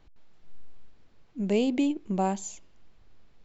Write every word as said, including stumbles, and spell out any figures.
бейби бас